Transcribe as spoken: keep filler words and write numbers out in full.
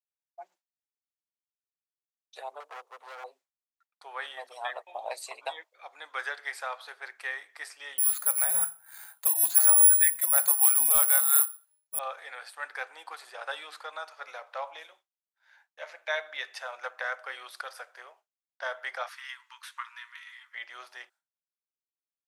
चलो बहुत बढ़िया भाई। तो वही मैं ध्यान रखूंगा इस चीज का। अपने बजट के हिसाब से फिर क्या किस लिए यूज करना है ना, तो उस हिसाब से देख के मैं तो बोलूंगा अगर इन्वेस्टमेंट करनी कुछ ज्यादा यूज करना है तो फिर लैपटॉप ले लो, या फिर टैब भी अच्छा है, मतलब टैब का यूज कर सकते हो। टैब भी काफी बुक्स पढ़ने में, वीडियोस देख